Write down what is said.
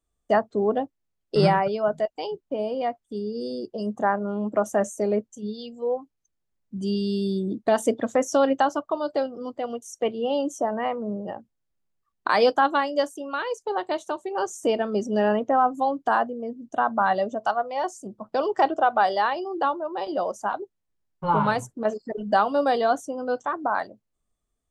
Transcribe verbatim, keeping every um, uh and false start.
licenciatura. E Uhum. aí eu até tentei aqui entrar num processo seletivo de para ser professora e tal, só que como eu tenho- não tenho muita experiência, né, menina? Aí eu tava ainda assim mais pela questão financeira mesmo, não era nem pela vontade mesmo do trabalho. Eu já tava meio assim, porque eu não quero trabalhar e não dar o meu melhor, sabe? Por Claro. mais que mas eu quero dar o meu melhor assim no meu trabalho.